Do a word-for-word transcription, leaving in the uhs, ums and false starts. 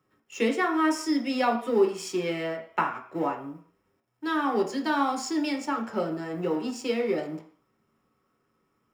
学校它势必要做一些把关。那我知道市面上可能有一些人，